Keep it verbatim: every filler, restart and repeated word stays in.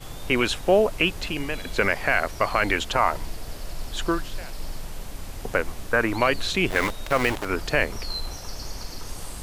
He was full eighteen minutes and a half behind his time. Scrooge sat, hoping that he might see him come into the tank.